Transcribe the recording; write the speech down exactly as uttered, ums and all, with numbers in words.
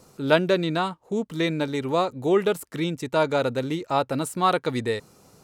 ಲಂಡನ್ನಿನ hoop ಲೇನ್ನಲ್ಲಿರುವ Golders green ಚಿತಾಗಾರದಲ್ಲಿ ಆತನ ಸ್ಮಾರಕವಿದೆ.